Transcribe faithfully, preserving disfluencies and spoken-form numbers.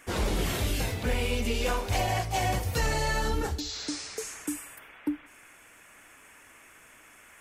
Radio